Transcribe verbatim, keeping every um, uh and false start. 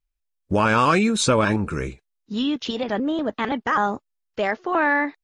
Why are you so angry? You cheated on me with Annabelle. Therefore,